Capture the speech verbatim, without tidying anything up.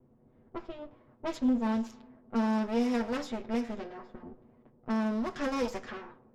Okay, let's move on. Uh, we have last week left with the last one. Um, what color is the car?